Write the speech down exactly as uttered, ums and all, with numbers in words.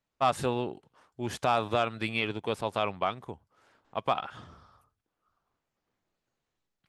Fácil o Estado dar-me dinheiro do que assaltar um banco? Opá,